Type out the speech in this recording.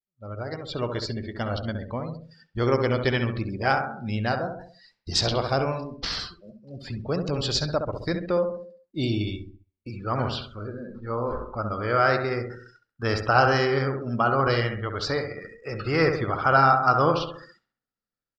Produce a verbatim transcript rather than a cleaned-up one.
La verdad que no sé lo que significan las meme coins. Yo creo que no tienen utilidad ni nada. Y esas bajaron pff, un cincuenta, un sesenta por ciento y, y vamos, pues, yo cuando veo ahí que de estar eh, un valor en, yo qué sé, en diez y bajar a, a dos,